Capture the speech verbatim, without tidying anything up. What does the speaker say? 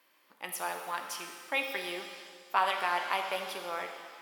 And so I want to pray for you. Father God, I thank you, Lord,